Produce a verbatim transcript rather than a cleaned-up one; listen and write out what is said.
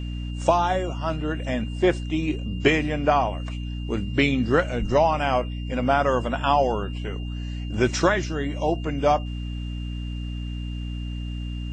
five hundred fifty billion dollars was being dr- drawn out in a matter of an hour or two. The Treasury opened up